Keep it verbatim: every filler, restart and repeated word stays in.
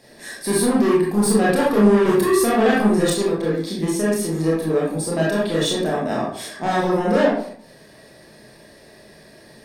Ce sont des consommateurs comme on l'est tous. Hein, voilà, quand vous achetez votre liquide vaisselle, si vous êtes un consommateur qui achète à un, à un revendeur,